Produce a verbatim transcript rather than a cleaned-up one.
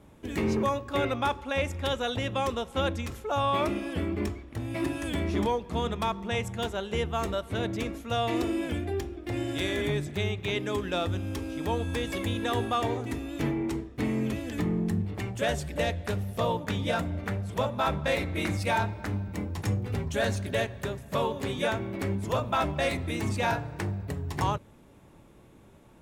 She won't come to my place cause I live on the thirteenth floor. She won't come to my place cause I live on the thirteenth floor. Yes, I can't get no lovin'. She won't visit me no more. Triskaidekaphobia is what my baby's got. Triskaidekaphobia is what my baby's got.